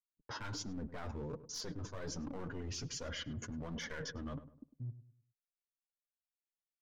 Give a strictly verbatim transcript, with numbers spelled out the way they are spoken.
Passing the gavel signifies an orderly succession from one chair to another.